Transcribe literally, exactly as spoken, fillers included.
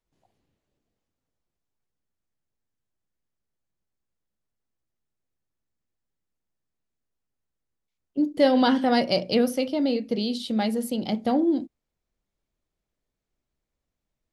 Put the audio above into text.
Então, Marta, mas- é, eu sei que é meio triste, mas assim, é tão